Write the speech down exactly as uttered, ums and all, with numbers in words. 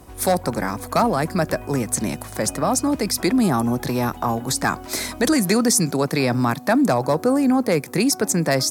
Fotogrāfu kā laikmeta liecinieku festivāls notiks pirmajā un otrajā augustā. Bet līdz divdesmit otrajam martam Daugavpilī notiek trīspadsmitais